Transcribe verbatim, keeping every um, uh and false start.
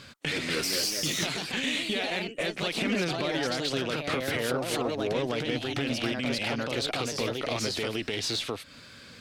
yeah, yeah, and, and, and like him and his buddy are actually like prepare for war. Like they've been reading the Anarchist Cookbook on a daily basis for